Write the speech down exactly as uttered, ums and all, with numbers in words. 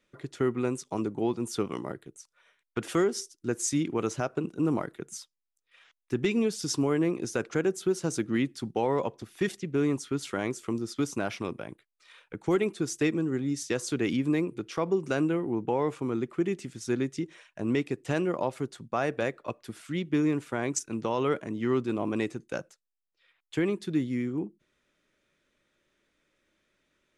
market turbulence on the gold and silver markets. But first, let's see what has happened in the markets. The big news this morning is that Credit Suisse has agreed to borrow up to fifty billion Swiss francs from the Swiss National Bank. According to a statement released yesterday evening, the troubled lender will borrow from a liquidity facility and make a tender offer to buy back up to three billion francs in dollar and euro denominated debt. Turning to the E U,